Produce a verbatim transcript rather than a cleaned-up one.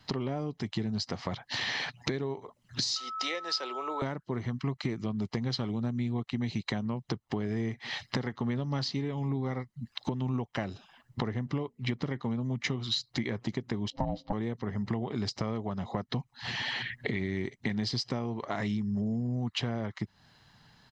otro lado te quieren estafar. Pero si tienes algún lugar, por ejemplo, que donde tengas algún amigo aquí mexicano, te puede, te recomiendo más ir a un lugar con un local. Por ejemplo, yo te recomiendo mucho a ti que te gusta la historia, por ejemplo, el estado de Guanajuato. Eh, en ese estado hay mucha arquitectura